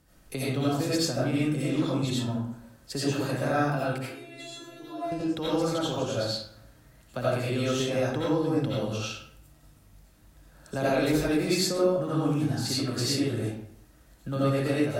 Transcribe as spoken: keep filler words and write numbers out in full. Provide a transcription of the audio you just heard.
entonces también el Hijo mismo se sujetará al que es todas las cosas, para que Dios sea todo en todos. La realeza de Cristo no domina, sino que sirve, no decreta,